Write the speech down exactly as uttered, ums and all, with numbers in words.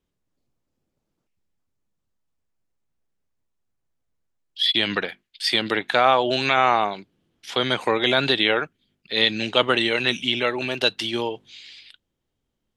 Siempre, siempre. Cada una fue mejor que la anterior. Eh, nunca perdieron el hilo argumentativo.